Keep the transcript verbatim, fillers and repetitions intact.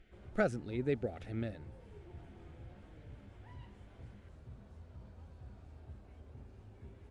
Presently they brought him in.